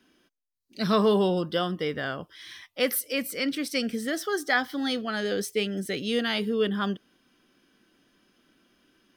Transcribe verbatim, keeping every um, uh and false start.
Oh, don't they though? It's it's interesting because this was definitely one of those things that you and I who and hummed